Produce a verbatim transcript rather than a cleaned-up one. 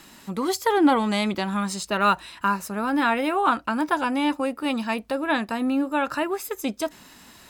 どうしてるんだろうねみたいな話したら、あ、それはねあれよ、 あ, あなたがね保育園に入ったぐらいのタイミングから介護施設行っちゃっ